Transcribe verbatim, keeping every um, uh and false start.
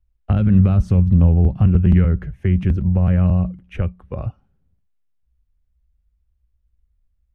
Ivan Vasov's novel Under the Yoke features Bayar Chukva.